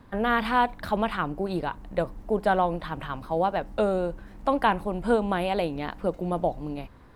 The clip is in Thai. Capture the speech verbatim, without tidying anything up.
หน้าถ้าเขามาถามกูอีกอะเดี๋ยวกูจะลองถามถามเขาว่าแบบเออต้องการคนเพิ่มไหมอะไรอย่างเงี้ยเผื่อกูมาบอกมึงไง